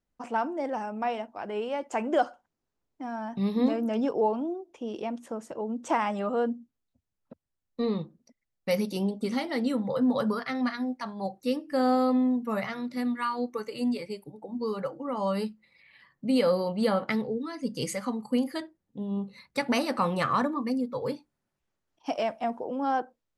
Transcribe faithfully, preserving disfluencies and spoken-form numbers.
ngọt lắm nên là may là quả đấy tránh được. À, Ừm nếu hứm. nếu như uống thì em thường sẽ uống trà nhiều hơn. Ừm. Vậy thì chị chị thấy là ví dụ mỗi mỗi bữa ăn mà ăn tầm một chén cơm, rồi ăn thêm rau protein vậy thì cũng cũng vừa đủ rồi. Ví dụ bây giờ ăn uống á, thì chị sẽ không khuyến khích, ừm, chắc bé giờ còn nhỏ đúng hông? Bé nhiêu tuổi? Em em cũng, ơ